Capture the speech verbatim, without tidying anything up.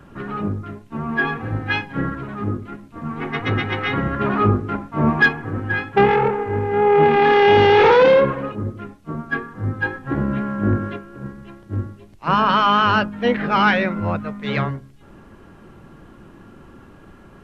Отдыхаем, воду пьем.